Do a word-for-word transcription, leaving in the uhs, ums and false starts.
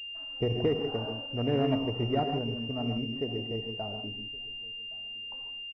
Per questo non erano presidiati da nessuna milizia dei sei stati.